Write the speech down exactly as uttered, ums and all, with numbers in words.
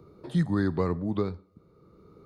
Антигуа и Барбуда.